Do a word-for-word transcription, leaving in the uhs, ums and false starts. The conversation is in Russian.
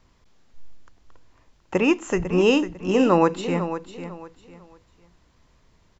тридцать дней и ночи